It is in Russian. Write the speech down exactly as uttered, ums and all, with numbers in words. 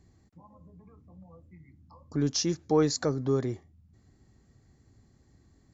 включи в поисках дори